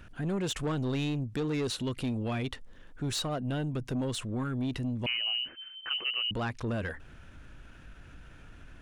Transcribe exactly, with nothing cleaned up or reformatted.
I noticed one lean, bilious-looking white, who sought none but the most worm-eaten black letter.